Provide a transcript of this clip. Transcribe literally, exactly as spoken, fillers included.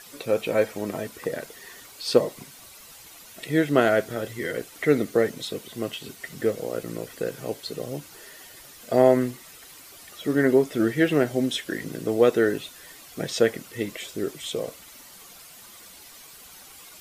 touch iPhone, iPad. So, here's my iPod here. I turned the brightness up as much as it could go. I don't know if that helps at all. Um, so we're going to go through. Here's my home screen, and the weather is my second page through. So